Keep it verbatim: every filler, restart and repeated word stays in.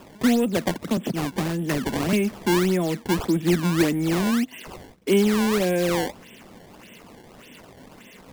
pour la partie continentale de la Grèce et on touche aux îles Ioniennes et euh,